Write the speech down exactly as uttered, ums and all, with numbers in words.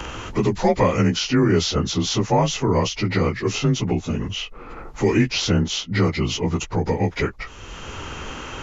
But the proper and exterior senses suffice for us to judge of sensible things, for each sense judges of its proper object.